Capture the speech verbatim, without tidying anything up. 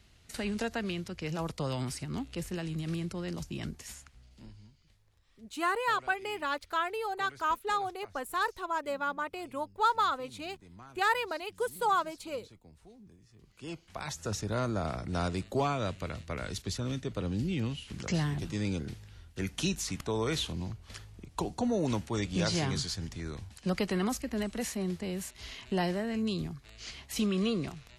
Hay un tratamiento que es la ortodoncia, ¿no? Que es el alineamiento de los dientes. જ્યારે આપણને રાજકારણીઓના કાફલાઓને પસાર થવા દેવા માટે રોકવામાં આવે છે, ત્યારે મને ગુસ્સો આવે છે. ¿Qué pasta será la, la adecuada para, para, especialmente para mis niños, claro, que tienen el, el kids y todo eso, ¿no? ¿Cómo uno puede guiarse ya. en ese sentido? Lo que tenemos que tener presente es la edad del niño. Si mi niño